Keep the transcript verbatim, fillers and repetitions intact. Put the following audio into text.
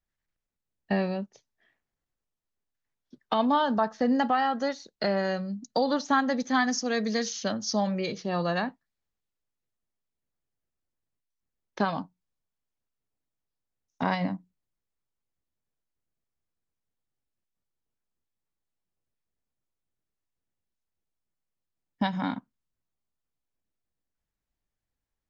Evet. Ama bak seninle bayağıdır e, olur sen de bir tane sorabilirsin son bir şey olarak. Tamam. Aynen. Hı hı.